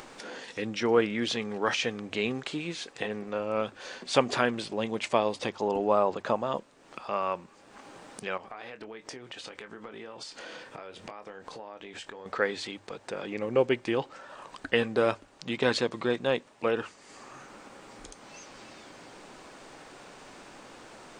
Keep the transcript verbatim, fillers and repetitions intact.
enjoy using Russian game keys, and uh, sometimes language files take a little while to come out. Um, you know, I had to wait too, just like everybody else. I was bothering Claude, he was going crazy, but, uh, you know, no big deal. And uh, you guys have a great night. Later.